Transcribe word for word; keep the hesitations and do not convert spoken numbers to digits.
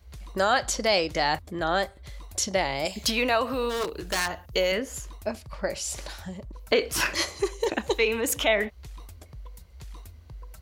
Not today, Death. Not today. Do you know who that is? Of course not. It's a famous character.